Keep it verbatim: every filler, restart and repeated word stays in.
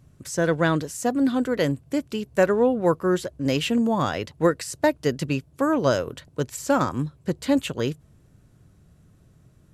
said around seven hundred fifty federal workers nationwide were expected to be furloughed, with some potentially